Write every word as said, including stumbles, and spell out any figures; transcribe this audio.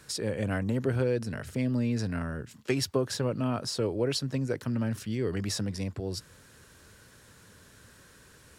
in our neighborhoods, in our families, in our Facebooks and whatnot. So what are some things that come to mind for you, or maybe some examples?